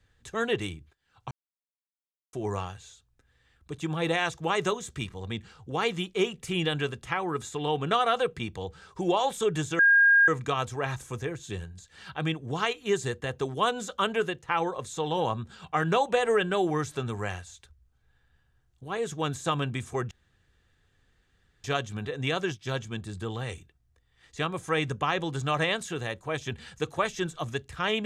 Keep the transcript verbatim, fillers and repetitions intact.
eternity for us. But you might ask, why those people? I mean, why the eighteen under the Tower of Siloam and not other people who also deserve God's wrath for their sins? I mean, why is it that the ones under the Tower of Siloam are no better and no worse than the rest? Why is one summoned before judgment and the other's judgment is delayed? See, I'm afraid the Bible does not answer that question. The questions of the timing